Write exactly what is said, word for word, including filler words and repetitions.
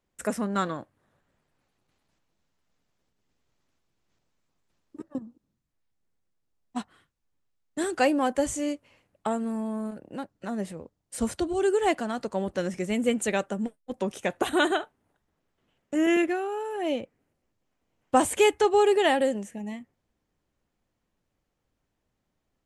つか、そんなの。うん。あ、なんか今私、あのーな、なんでしょう。ソフトボールぐらいかなとか思ったんですけど、全然違った。も、もっと大きかった。すごい。バスケットボールぐらいあるんですかね。